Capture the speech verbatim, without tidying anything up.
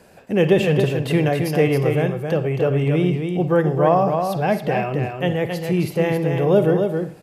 In addition to the two-night stadium event, W W E will bring Raw, SmackDown, N X T Stand and Deliver,